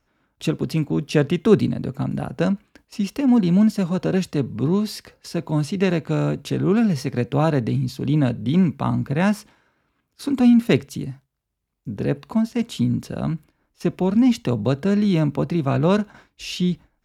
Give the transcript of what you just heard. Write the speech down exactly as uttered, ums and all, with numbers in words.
cel puțin cu certitudine deocamdată, sistemul imun se hotărăște brusc să considere că celulele secretoare de insulină din pancreas sunt o infecție. Drept consecință, se pornește o bătălie împotriva lor și